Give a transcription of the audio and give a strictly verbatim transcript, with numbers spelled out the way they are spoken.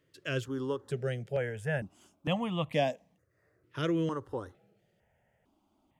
as we look to bring players in. Then we look at how do we want to play?